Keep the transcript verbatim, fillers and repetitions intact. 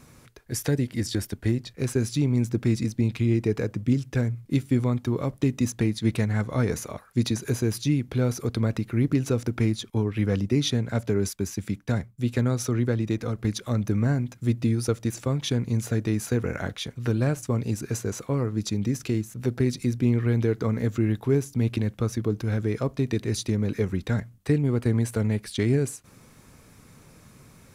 Static is just a page. S S G means the page is being created at the build time. If we want to update this page, we can have I S R, which is S S G plus automatic rebuilds of the page or revalidation after a specific time. We can also revalidate our page on demand with the use of this function inside a server action. The last one is S S R, which in this case, the page is being rendered on every request, making it possible to have a updated H T M L every time. Tell me what I missed on Next.js.